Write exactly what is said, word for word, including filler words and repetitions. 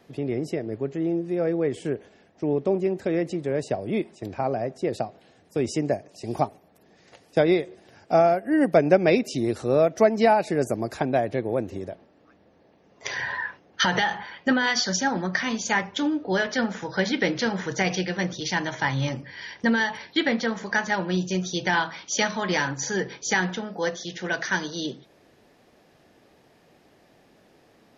频连线美国之音 V O A 卫视驻东京特约记者小玉，请他来介绍最新的情况。小玉，呃，日本的媒体和专家是怎么看待这个问题的？好的，那么首先我们看一下中国政府和日本政府在这个问题上的反应。那么日本政府刚才我们已经提到，先后两次向中国提出了抗议。